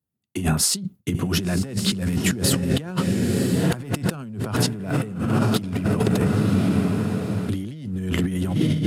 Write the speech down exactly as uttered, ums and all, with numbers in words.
et ainsi éponger la dette qu'il avait eue à son égard, avait éteint une partie de la haine qu'il lui portait. Lily, ne lui ayant